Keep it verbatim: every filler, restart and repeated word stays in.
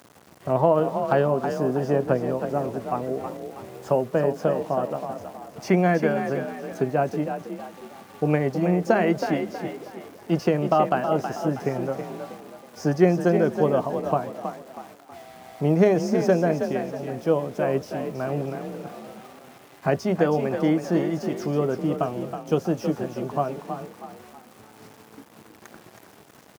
然后还有就是这些朋友这样子帮我筹备策划的。亲爱的陈陈家静，我们已经在一起一千八百二十四天了，时间真的过得好快。明天是圣诞节，我们就在一起，蛮无奈的。还记得我们第一次一起出游的地方，就是去垦丁跨年。